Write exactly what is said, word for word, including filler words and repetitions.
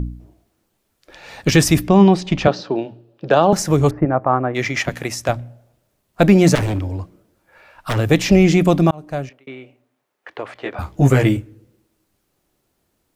Že si v plnosti času dal svojho syna Pána Ježíša Krista, aby nezahynul, ale večný život mal každý, kto v teba uverí.